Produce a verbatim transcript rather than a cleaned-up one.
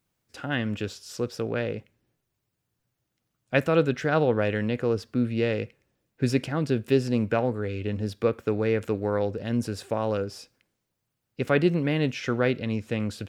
Time just slips away. I thought of the travel writer Nicolas Bouvier, whose account of visiting Belgrade in his book The Way of the World ends as follows. If I didn't manage to write anything substantial